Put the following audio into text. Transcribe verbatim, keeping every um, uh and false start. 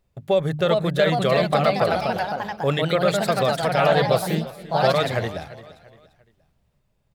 ଉପଭିତରକୁ ଯାଇ ଜଳପାନ କଲା ଓ ନିକଟସ୍ଥ ଗଛ ଡାଳରେ ବସି ପର ଝାଡ଼ିଲା।